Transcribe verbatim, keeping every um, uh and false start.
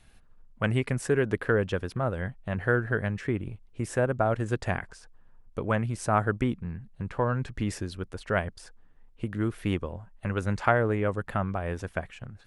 When he considered the courage of his mother, and heard her entreaty, he set about his attacks. But when he saw her beaten, and torn to pieces with the stripes, he grew feeble, and was entirely overcome by his affections.